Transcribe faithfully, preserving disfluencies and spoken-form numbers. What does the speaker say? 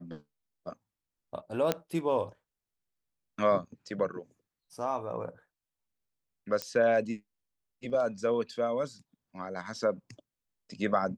آه، اللي هو التي بار. اه تي برو. صعب أوي يا أخي. بس آه، دي دي بقى تزود فيها وزن، وعلى حسب تجيب عد